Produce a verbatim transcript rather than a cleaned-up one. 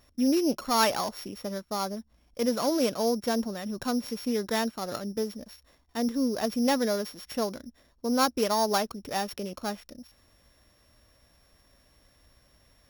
"You needn't cry, Elsie," said her father. "It is only an old gentleman who comes to see your grandfather on business, and who, as he never notices children, will not be at all likely to ask any questions."